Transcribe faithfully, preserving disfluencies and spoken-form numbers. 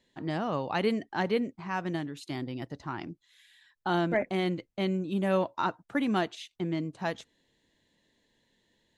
No, I didn't, I didn't have an understanding at the time. Um, right. and, and, you know, I pretty much am in touch